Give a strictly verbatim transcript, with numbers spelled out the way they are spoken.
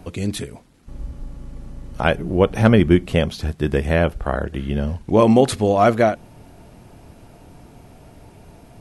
look into. I, what? How many boot camps did they have prior? Do you know? Well, multiple. I've got